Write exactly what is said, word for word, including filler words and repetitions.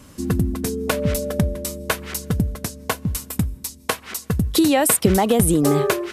Kiosque Magazine.